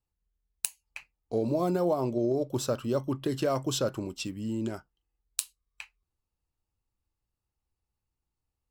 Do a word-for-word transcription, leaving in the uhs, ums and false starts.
Omwana wange owookusatu yakutte kyakusatu mu kibiina.